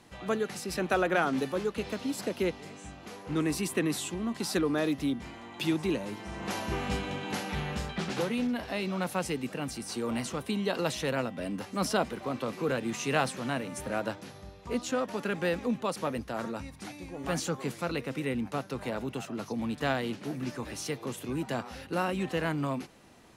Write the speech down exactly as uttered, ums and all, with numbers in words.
Voglio che si senta alla grande, voglio che capisca che non esiste nessuno che se lo meriti più di lei. Doreen è in una fase di transizione. Sua figlia lascerà la band. Non sa per quanto ancora riuscirà a suonare in strada. E ciò potrebbe un po' spaventarla. Penso che farle capire l'impatto che ha avuto sulla comunità e il pubblico che si è costruita la aiuteranno